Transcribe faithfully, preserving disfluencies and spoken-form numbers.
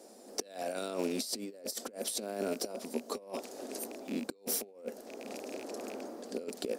that, huh? When you see that scrap sign on top of a car, you go for it. Look at